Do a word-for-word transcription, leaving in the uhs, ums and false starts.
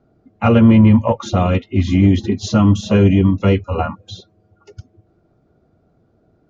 Aluminium oxide is used in some sodium vapor lamps.